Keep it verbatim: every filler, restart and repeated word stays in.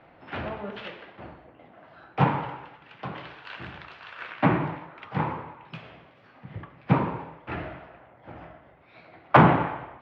Almost it.